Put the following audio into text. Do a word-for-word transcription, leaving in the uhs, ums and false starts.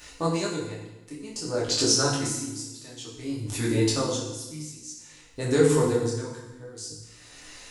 On the other hand, the intellect does not receive substantial being through the intelligent species, and therefore there is no comparison.